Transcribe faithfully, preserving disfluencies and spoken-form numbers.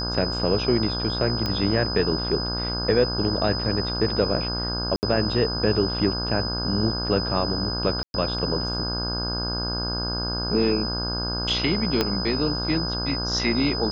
Sen savaş oyunu istiyorsan gideceğin yer Battlefield. Evet, bunun alternatifleri de var. Ama bence Battlefield'ten mutlaka ama mutlaka başlamalısın. Ee, şeyi biliyorum, Battlefield bir seri